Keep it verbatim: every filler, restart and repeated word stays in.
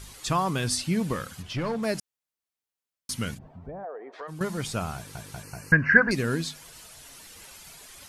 Thomas Huber, Joe Metzman, Barry from Riverside. Contributors: